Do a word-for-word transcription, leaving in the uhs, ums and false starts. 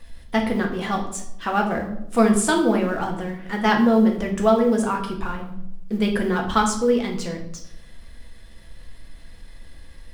That could not be helped, however, for in some way or other, at that moment their dwelling was occupied, and they could not possibly enter it.